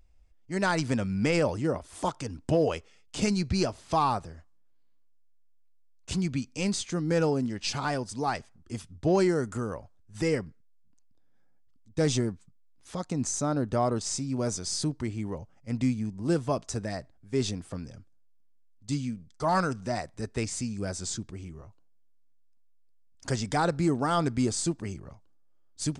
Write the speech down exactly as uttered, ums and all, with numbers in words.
You're not even a male. You're a fucking boy. Can you be a father? Can you be instrumental in your child's life? If boy or a girl, there. Does your fucking son or daughter see you as a superhero? And do you live up to that vision from them? Do you garner that, that they see you as a superhero? Because you got to be around to be a superhero. Super